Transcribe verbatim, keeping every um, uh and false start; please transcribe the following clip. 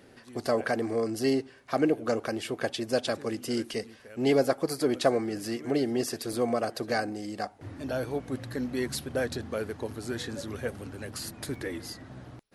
gutahukana impunzi hamwe no kugarukana ishuka ciza ca politike. Nibaza ko tuzobica mu mizi muri iyi minsi tuzomara tuganira. And I hope it can be expedited by the conversations we'll have in the next two days.